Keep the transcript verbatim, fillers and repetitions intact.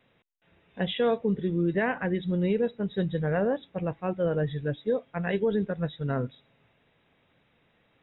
Això contribuirà a disminuir les tensions generades per la falta de legislació en aigües internacionals.